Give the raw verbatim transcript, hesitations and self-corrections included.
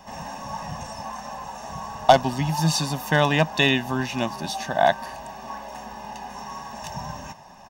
I believe this is a fairly updated version of this track.